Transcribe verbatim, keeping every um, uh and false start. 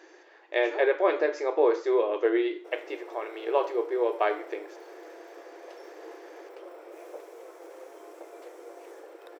And at that point in time, Singapore is still a very active economy. A lot of people, people are buying things.